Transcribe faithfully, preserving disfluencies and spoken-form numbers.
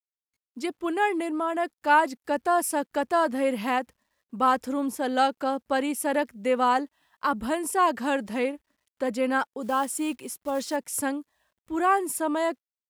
जे पुनर्निर्माणक काज कतयसँ कतय धरि होयत, बाथरूमसँ लऽ कऽ परिसरक देवाल आ भनसाघर धरि, तँ जेना उदासीक स्पर्शक सङ्ग पुरान समयक